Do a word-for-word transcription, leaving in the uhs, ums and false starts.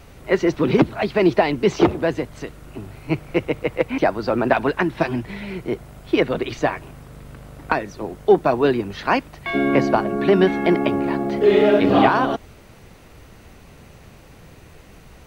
Es ist wohl hilfreich, wenn ich da ein bisschen übersetze. Tja, wo soll man da wohl anfangen? Hier würde ich sagen. Also, Opa William schreibt, es war in Plymouth in England. Im Jahr...